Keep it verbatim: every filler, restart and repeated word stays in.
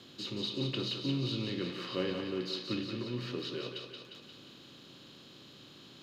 und des unsinnigen Freihandels blieben unversehrt.